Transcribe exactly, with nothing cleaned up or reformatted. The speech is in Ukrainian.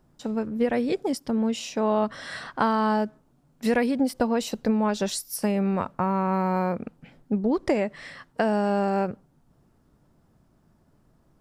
Вірогідність, тому що а, вірогідність того, що ти можеш з цим а, бути, а,